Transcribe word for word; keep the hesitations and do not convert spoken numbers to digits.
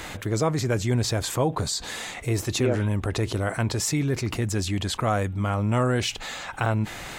Because obviously that's UNICEF's focus, is the children yeah. in particular, and to see little kids, as you describe, malnourished and